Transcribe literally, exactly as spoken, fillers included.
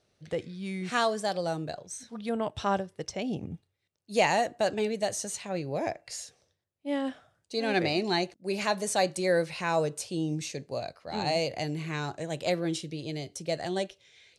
that you... How is that alarm bells? Well, you're not part of the team. Yeah, but maybe that's just how he works. Yeah. Do you know maybe. what I mean? Like we have this idea of how a team should work, right? Mm. And how like everyone should be in it together. And like